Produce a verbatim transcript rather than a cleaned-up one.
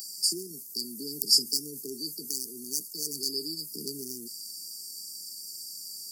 Sí, también presentamos un proyecto para renovar todas las galerías que tenemos.